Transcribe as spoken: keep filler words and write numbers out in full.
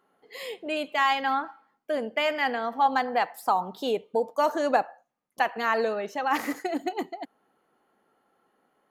ดีใจเนาะตื่นเต้นอะเนาะพอมันแบบสองขีดปุ๊บก็คือแบบจัดงานเลยใช่เปล่า